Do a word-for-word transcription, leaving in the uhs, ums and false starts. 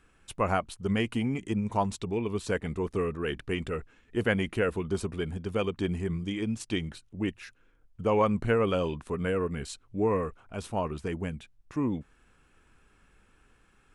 Perhaps the making, in Constable, of a second or third-rate painter, if any careful discipline had developed in him the instincts which, though unparalleled for narrowness, were, as far as they went, true.